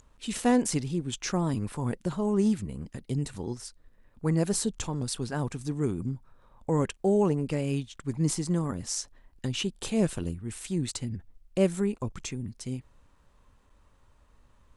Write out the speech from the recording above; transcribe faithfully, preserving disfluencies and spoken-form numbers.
She fancied he was trying for it the whole evening at intervals, whenever Sir Thomas was out of the room, or at all engaged with Missus Norris, and she carefully refused him every opportunity.